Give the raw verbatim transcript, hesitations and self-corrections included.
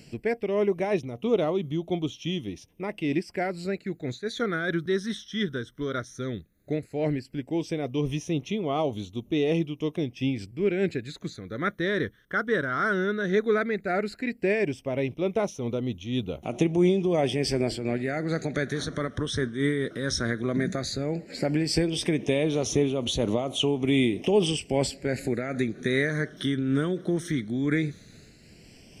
do petróleo, gás natural e biocombustíveis, naqueles casos em que o concessionário desistir da exploração. Conforme explicou o senador Vicentinho Alves, do P R do Tocantins, durante a discussão da matéria, caberá à ANA regulamentar os critérios para a implantação da medida. Atribuindo à Agência Nacional de Águas a competência para proceder essa regulamentação, estabelecendo os critérios a serem observados sobre todos os poços perfurados em terra que não configurem